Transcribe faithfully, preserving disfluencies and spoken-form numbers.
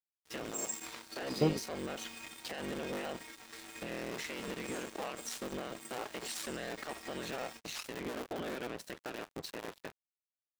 Canım, bence Tabii. insanlar kendine uyan e, şeyleri görüp artısına daha ekstremeye katlanacağı işleri görüp ona göre meslekler yapması gerekiyor.